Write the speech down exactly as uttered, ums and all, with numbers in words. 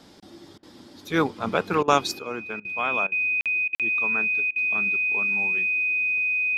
"Still a better love story than Twilight," he commented on the porn movie.